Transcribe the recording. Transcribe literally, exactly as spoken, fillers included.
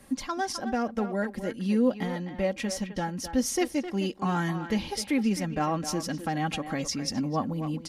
Tell us about the work that you and Beatrice have done specifically on the history of these imbalances and financial crises and what we need